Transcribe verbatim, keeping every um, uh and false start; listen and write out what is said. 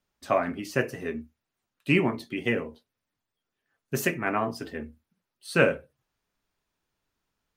time he said to him, "Do you want to be healed?" The sick man answered him, "Sir,